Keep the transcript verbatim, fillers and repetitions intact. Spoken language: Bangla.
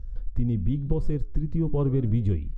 তিনি বিগ বসের তৃতীয় পর্বের বিজয়ী।